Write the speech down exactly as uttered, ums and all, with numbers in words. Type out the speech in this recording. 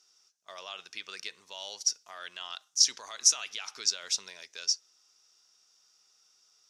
or a lot of the people that get involved are not super hard. It's not like Yakuza or something like this.